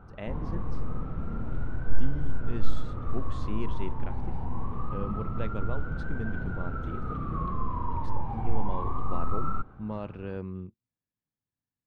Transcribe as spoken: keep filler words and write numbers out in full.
het einde zit, die is ook zeer, zeer krachtig. Uh, wordt blijkbaar wel iets minder gewaardeerd dan die. Ik snap niet helemaal waarom, maar um,